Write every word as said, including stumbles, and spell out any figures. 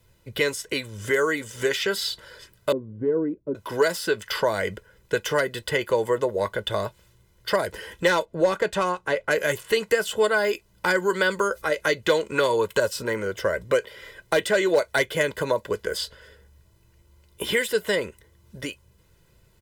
against a very vicious, a very aggressive tribe that tried to take over the Wakata tribe. Now, Wakata, I, I, I think that's what I, I remember. I, I don't know if that's the name of the tribe, but I tell you what, I can come up with this. Here's the thing. The